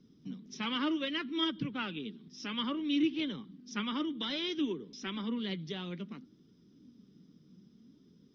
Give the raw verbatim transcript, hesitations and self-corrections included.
සමහරු වෙනත් මාත්‍රකා ගේනවා. සමහරු මිරිකෙනවා. සමහරු බයේ දුවනවා. සමහරු ලැජ්ජාවටපත්.